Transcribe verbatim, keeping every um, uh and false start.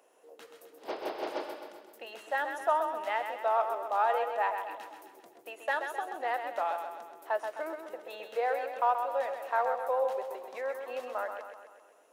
The Samsung Navibot robotic vacuum. The Samsung Navibot has proved to be very popular and powerful with the European market.